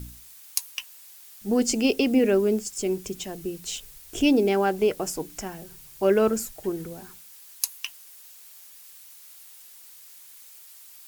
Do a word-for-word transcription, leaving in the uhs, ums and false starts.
Buchgi ibiro winj chieng' tich abich. Kiny ne wadhi osuptal. Olor skundwa.